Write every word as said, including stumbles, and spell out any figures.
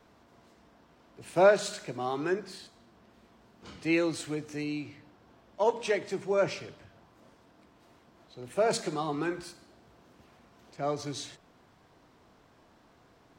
The first commandment deals with the object of worship. So the first commandment tells us